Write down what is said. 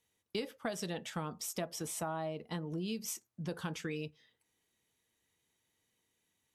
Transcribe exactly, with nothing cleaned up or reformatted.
If President Trump steps aside and leaves the country